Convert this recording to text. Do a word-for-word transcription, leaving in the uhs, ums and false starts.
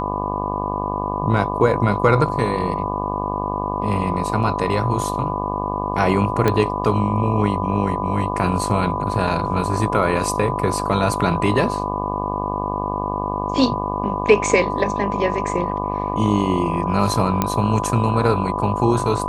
Me acuer- me acuerdo que en esa materia justo hay un proyecto muy, muy, muy cansón. O sea, no sé si todavía esté, que es con las plantillas. Sí, de Excel, las plantillas de Excel. Y no, son, son muchos números muy confusos,